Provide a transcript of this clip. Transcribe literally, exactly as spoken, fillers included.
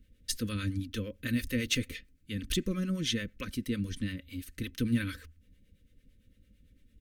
Investování do NFTček. Jen připomenu, že platit je možné i v kryptoměnách.